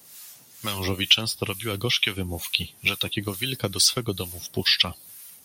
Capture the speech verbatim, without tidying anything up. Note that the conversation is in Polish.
Mężowi często robiła gorzkie wymówki, że takiego wilka do swego domu wpuszcza.